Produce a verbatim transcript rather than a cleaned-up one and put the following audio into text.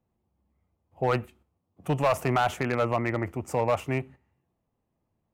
hogy tudva azt, hogy másfél éved van még, amíg tudsz olvasni,